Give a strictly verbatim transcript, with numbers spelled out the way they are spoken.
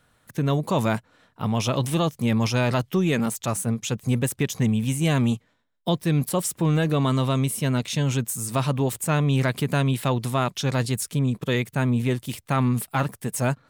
Fakty naukowe, a może odwrotnie, może ratuje nas czasem przed niebezpiecznymi wizjami. O tym, co wspólnego ma nowa misja na Księżyc z wahadłowcami, rakietami V dwa czy radzieckimi projektami wielkich tam w Arktyce,